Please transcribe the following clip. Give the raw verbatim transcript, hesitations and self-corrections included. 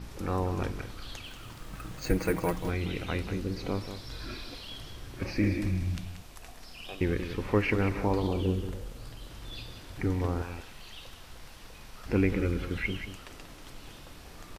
now, like, since I got my items and stuff, it's easy. Anyway, so first you're gonna follow my link to my, the link in the description.